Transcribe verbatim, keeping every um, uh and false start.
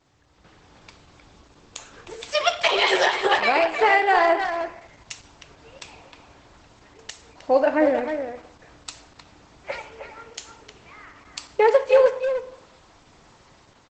Right side up. Hold it higher. There's a fuse.